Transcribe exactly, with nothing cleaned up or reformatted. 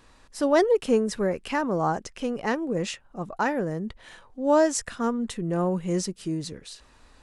So when the kings were at Camelot, King Anguish of Ireland was come to know his accusers.